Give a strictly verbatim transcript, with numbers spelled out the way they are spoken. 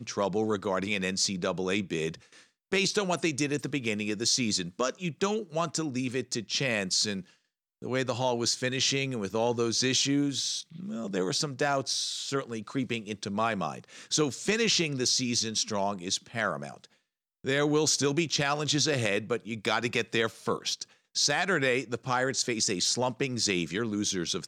trouble regarding an N C double A bid based on what they did at the beginning of the season. But you don't want to leave it to chance. And the way the Hall was finishing and with all those issues, well, there were some doubts certainly creeping into my mind. So finishing the season strong is paramount. There will still be challenges ahead, but you got to get there first. Saturday, the Pirates face a slumping Xavier, losers of